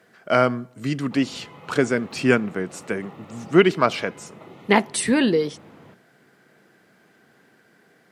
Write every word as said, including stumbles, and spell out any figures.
ähm, wie du dich präsentieren willst, würde ich mal schätzen. Natürlich.